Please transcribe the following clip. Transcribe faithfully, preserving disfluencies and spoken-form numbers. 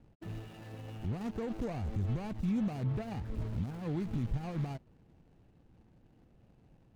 Rocco Clock is brought to you by D O C, now weekly powered by